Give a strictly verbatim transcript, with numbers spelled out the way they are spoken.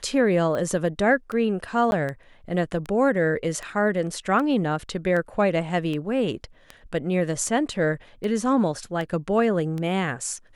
material is of a dark green color and at the border is hard and strong enough to bear quite a heavy weight, but near the center it is almost like a boiling mass.